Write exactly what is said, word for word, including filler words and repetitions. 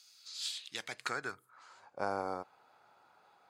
Il n'y a pas de code. Euh,